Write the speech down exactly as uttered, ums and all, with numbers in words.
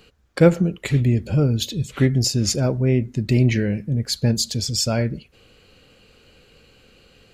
Government could be opposed if grievances outweighed the danger and expense to society.